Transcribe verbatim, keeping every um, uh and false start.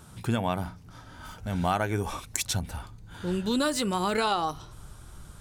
그냥 와라. 말하기도 귀찮다. 흥분하지 마라.